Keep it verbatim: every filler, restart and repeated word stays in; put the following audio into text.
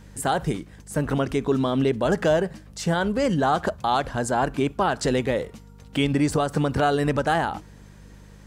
साथ ही संक्रमण के कुल मामले बढ़कर छियानवे लाख आठ हजार के पार चले गए। केंद्रीय स्वास्थ्य मंत्रालय ने बताया,